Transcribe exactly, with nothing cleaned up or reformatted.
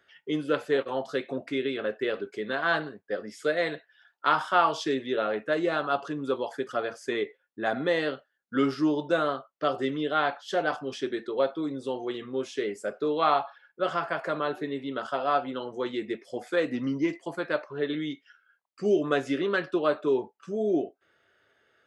Il nous a fait rentrer conquérir la terre de Canaan, la terre d'Israël. Achar she'evira et hayam, après nous avoir fait traverser la mer, le Jourdain, par des miracles. Shalach Moshe betorato, il nous a envoyé Moshe et sa Torah. Vachar kamal fenevim acharav, il a envoyé des prophètes, des milliers de prophètes après lui, pour Mazirim al Torato, pour